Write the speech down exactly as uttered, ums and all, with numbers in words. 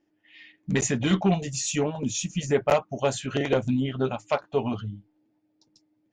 Mais ces deux conditions ne suffisaient pas pour assurer l'avenir de la factorerie.